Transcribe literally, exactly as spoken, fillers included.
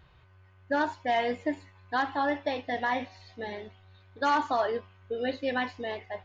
Thus there exists not only data management but also information management and